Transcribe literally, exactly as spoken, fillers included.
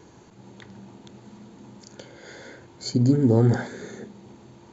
сидим дома